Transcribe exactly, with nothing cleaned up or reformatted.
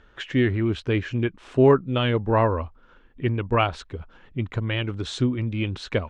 Next year, he was stationed at Fort Niobrara in Nebraska in command of the Sioux Indian Scouts.